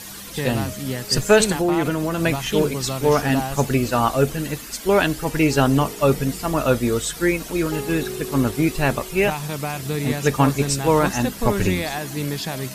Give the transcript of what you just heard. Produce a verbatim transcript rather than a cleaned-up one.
Yeah, so first of all, you're going to want to make sure Explorer and Properties are open. If Explorer and Properties are not open somewhere over your screen, all you want to do is click on the View tab up here and click on Explorer and Properties.